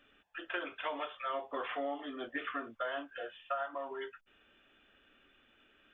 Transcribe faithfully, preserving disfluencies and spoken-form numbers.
Peter and Thomas now perform in a different band as Symarip.